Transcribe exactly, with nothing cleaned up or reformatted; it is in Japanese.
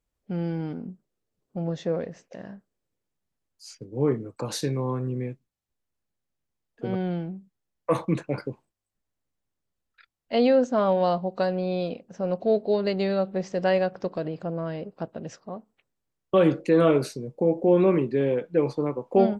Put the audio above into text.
うん。面白いですね。すごい昔のアニメってうな、ん。なんだろえ、ゆうさんは他に、その高校で留学して大学とかで行かないかったですか？う。は言ってないですね。高校のみで、でもそうなんか高校うん。